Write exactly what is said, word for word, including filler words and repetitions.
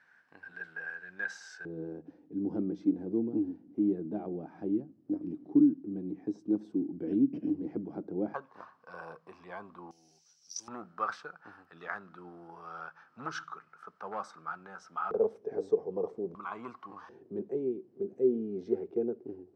للناس المهمشين هذوما هي دعوة حية لكل من يحس نفسه بعيد، ما يحبه حتى واحد، اللي عنده ذنوب برشا، اللي عنده مشكل في التواصل مع الناس، مع رفض، تحس روحه مرفوض من عائلته، من أي من أي جهة كانت.